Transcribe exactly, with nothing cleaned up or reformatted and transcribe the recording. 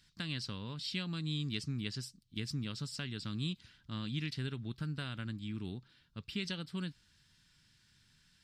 식당에서 시어머니인 예순여섯 살 여성이 어, 일을 제대로 못한다라는 이유로 어, 피해자가 손에